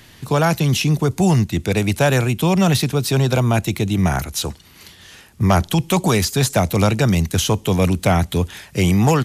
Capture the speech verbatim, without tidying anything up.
colato in cinque punti per evitare il ritorno alle situazioni drammatiche di marzo. Ma tutto questo è stato largamente sottovalutato e in molti